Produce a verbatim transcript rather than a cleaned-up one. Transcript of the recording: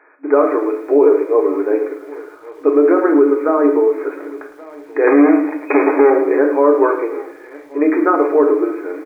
The Dodger was boiling over with anger, but Montgomery was a valuable assistant, steady, capable, and hard-working, and he could not afford to lose him.